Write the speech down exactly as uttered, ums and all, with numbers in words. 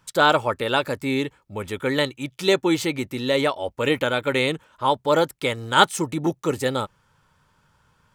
Star हॉटेलाखातीर म्हजेकडल्यान इतले पयशे घेतिल्ल्या ह्या ऑपरेटराकडेन हांव परत केन्नाच सुटी बूक करचें ना.